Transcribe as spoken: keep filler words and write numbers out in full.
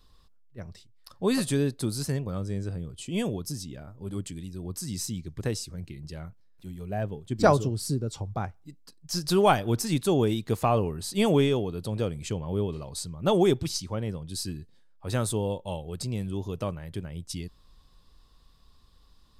量体。我一直觉得组织升迁管道这件事很有趣，因为我自己啊，我我举个例子，我自己是一个不太喜欢给人家有有 level， 就比如说教主式的崇拜之之外，我自己作为一个 followers， 因为我也有我的宗教领袖嘛，我有我的老师嘛，那我也不喜欢那种就是好像说哦，我今年如何到哪就哪一阶。